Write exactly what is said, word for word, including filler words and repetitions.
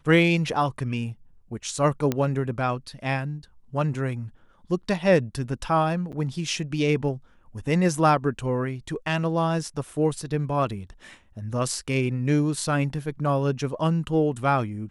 strange alchemy which Sarka wondered about and, wondering, looked ahead to the time when he should be able, within his laboratory, to analyze the force it embodied, and thus gain new scientific knowledge of untold value